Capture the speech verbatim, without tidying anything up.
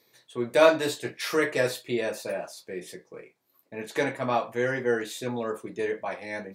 So we've done this to trick S P S S, basically. And it's going to come out very, very similar if we did it by hand.